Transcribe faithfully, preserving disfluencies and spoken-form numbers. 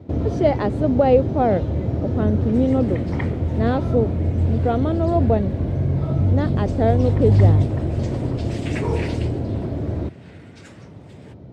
She aseboy kwar okwantumi no do. Na so nkrama no robon na atar no pagya.